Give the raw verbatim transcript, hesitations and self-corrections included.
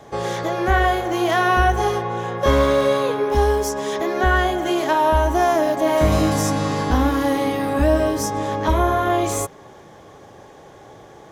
And like the other rainbows, and like the other days, I rose, I